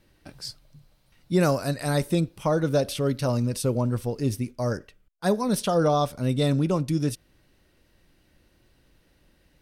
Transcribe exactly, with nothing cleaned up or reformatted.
You know, and, and I think part of that storytelling that's so wonderful is the art. I want to start off, and again, we don't do this